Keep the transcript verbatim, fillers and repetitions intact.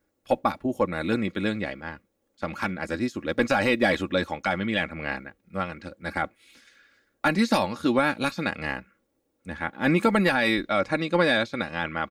พบปะผู้คนมาเรื่องนี้เป็นเรื่องใหญ่มากสำคัญอาจจะที่สุดเลยเป็นสาเหตุใหญ่สุดเลยของการไม่มีแรงทำงานนะว่างั้นเถอะนะครับอันที่สองก็คือว่าลักษณะงานนะครับอันนี้ก็บรรยายเอ่อท่านนี้ก็บรรยายลักษณะงานมา